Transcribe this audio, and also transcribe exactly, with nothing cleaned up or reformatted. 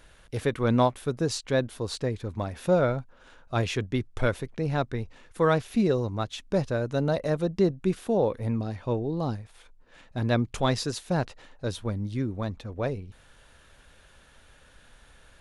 If it were not for this dreadful state of my fur, I should be perfectly happy, for I feel much better than I ever did before in my whole life, and am twice as fat as when you went away."